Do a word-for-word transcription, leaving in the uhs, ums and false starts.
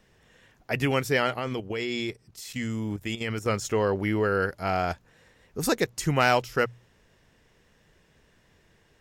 I did want to say on, on the way to the Amazon store, we were, uh, it was like a two mile trip.